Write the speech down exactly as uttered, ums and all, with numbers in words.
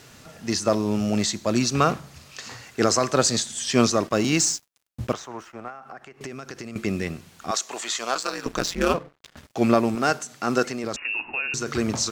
des del municipalisme i les altres institucions del país per solucionar aquest tema que tenim pendent. Els professionals de l'educació, com l'alumnat, han de tenir les de climatització